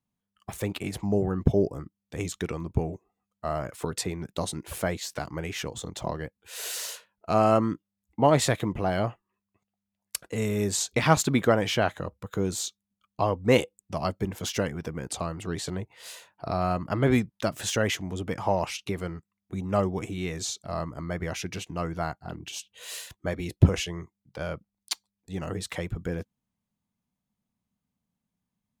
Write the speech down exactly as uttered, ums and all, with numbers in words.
I think it's more important that he's good on the ball uh, for a team that doesn't face that many shots on target. Um, my second player is, it has to be Granit Xhaka, because I'll admit that I've been frustrated with him at times recently. Um, and maybe that frustration was a bit harsh given we know what he is. Um, and maybe I should just know that, and just maybe he's pushing the, you know, his capability.